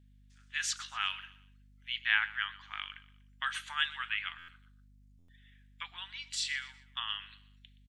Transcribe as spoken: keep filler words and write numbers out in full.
This cloud, the background cloud, are fine where they are. But we'll need to um,